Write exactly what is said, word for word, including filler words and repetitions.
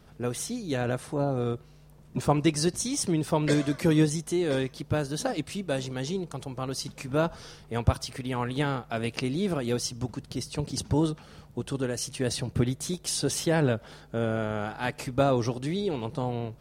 Là aussi, il y a à la fois euh, une forme d'exotisme, une forme de, de curiosité euh, qui passe de ça. Et puis, bah, j'imagine, quand on parle aussi de Cuba, et en particulier en lien avec les livres, il y a aussi beaucoup de questions qui se posent autour de la situation politique, sociale euh, à Cuba aujourd'hui. On entend